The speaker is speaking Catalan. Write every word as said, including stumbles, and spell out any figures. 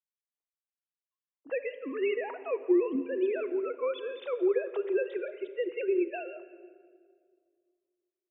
D'aquesta manera, el colom tenia alguna cosa segura tot i la seva existència limitada.